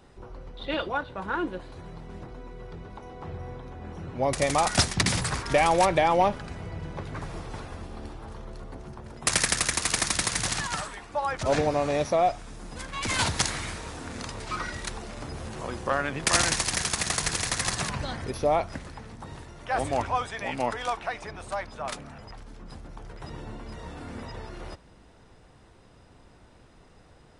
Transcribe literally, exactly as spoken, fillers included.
Shit, watch behind us. One came up. Down one, down one. Other one on the inside. Oh, he's burning, he's burning. Good shot. Gas one more. Closing one in. More. Relocating the safe zone.